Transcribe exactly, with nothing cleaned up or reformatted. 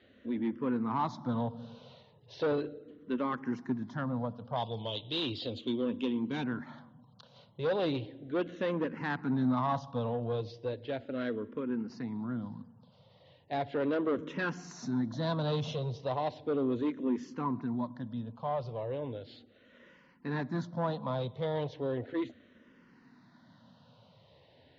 we'd be put in the hospital so the doctors could determine what the problem might be, since we weren't getting better. The only good thing that happened in the hospital was that Jeff and I were put in the same room. After a number of tests and examinations, the hospital was equally stumped in what could be the cause of our illness. And at this point, my parents were increased.